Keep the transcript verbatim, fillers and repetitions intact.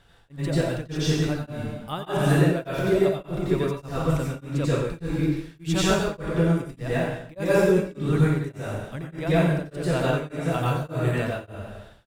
यांच्या अध्यक्षतेखाली आज झालेल्या राष्ट्रीय आपत्ती व्यवस्थापन समितीच्या बैठकीत विशाखापट्टणम इथल्या गॅस दुर्घटनेचा आणि त्यानंतरच्या कारवाईचा आढावा घेण्यात आला.